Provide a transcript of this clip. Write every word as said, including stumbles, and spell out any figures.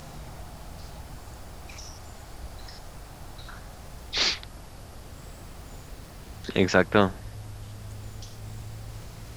Exacto.